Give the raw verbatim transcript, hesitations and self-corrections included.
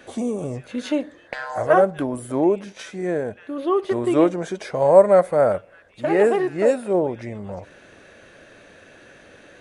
کی؟ چی چی؟ اولا دو زوج چیه؟ دو زوج دو زوج میشه چهار نفر. یه یه زوجیم ما.